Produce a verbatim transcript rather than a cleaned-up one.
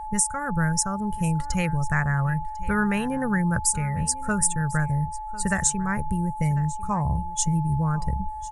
Miss Scarborough seldom came to table at that hour, but remained in a room upstairs, close to her brother, so that she might be within call should he be wanted.